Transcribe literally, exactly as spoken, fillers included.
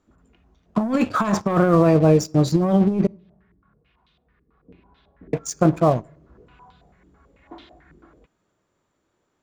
Only cross-border railways, most notably its control.